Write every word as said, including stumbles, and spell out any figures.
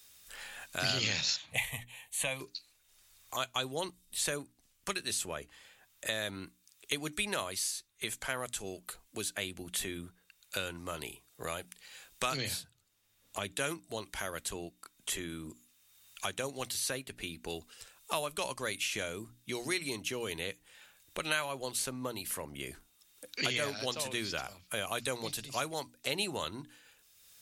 Um, yes. So I, I want, so put it this way, um, it would be nice if Paratalk was able to earn money, right? But oh, yeah. I don't want Paratalk to, I don't want to say to people, oh, I've got a great show, you're really enjoying it, but now I want some money from you. I yeah, don't want to do that. Tough. I don't want to, I want anyone